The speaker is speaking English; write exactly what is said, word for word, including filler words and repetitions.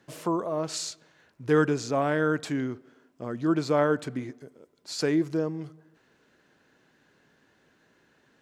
for us, their desire to, or your desire to be save them.